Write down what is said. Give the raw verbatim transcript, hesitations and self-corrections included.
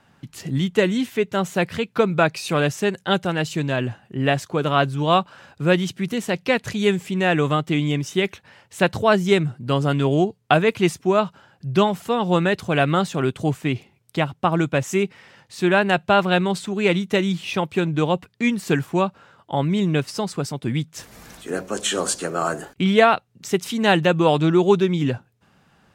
L'Italie fait un sacré comeback sur la scène internationale. La Squadra Azzurra va disputer sa quatrième finale au vingt et unième siècle, sa troisième dans un Euro, avec l'espoir d'enfin remettre la main sur le trophée. Car par le passé, cela n'a pas vraiment souri à l'Italie, championne d'Europe une seule fois, en mille neuf cent soixante-huit. Tu n'as pas de chance, camarade. Il y a cette finale d'abord de l'Euro deux mille.